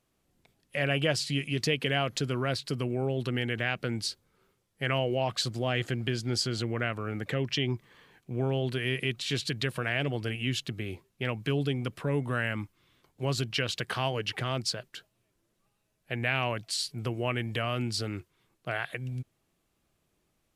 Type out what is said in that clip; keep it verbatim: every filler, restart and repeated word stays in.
and I guess you, you take it out to the rest of the world. I mean, it happens in all walks of life and businesses and whatever. In the coaching world, it, it's just a different animal than it used to be. You know, building the program wasn't just a college concept. And now it's the one and dones, and uh,